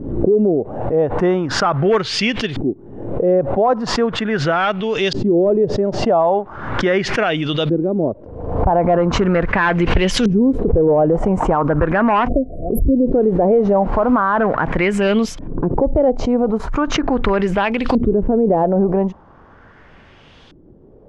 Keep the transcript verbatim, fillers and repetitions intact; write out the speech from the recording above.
como é, tem sabor cítrico, é, pode ser utilizado esse óleo essencial que é extraído da bergamota. Para garantir mercado e preço justo pelo óleo essencial da bergamota, os produtores da região formaram, há três anos, a Cooperativa dos Fruticultores da Agricultura Familiar no Rio Grande do Sul.